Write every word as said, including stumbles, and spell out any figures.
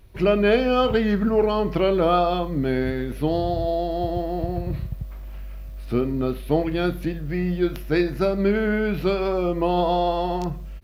L'année arrive, nous rentre à la maison. Ce ne sont rien, Sylvie, ces amusements.